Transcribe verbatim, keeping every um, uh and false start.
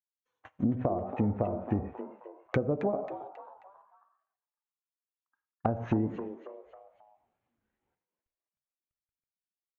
Infatti, infatti. Casa tua? Ah sì.